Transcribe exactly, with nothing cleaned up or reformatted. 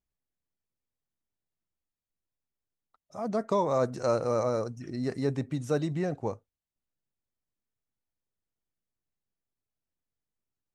Ah, d'accord. ah, d- ah, ah, Il y, a il y a des pizzas libyens, quoi.